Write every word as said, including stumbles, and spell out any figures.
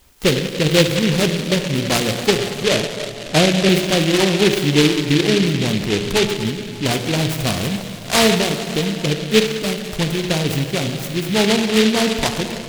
think that if you hadn't left me by a foot yet, and if by your own wish you were the only one to approach me, like last time, I might think that if that twenty thousand francs was no longer in my pocket,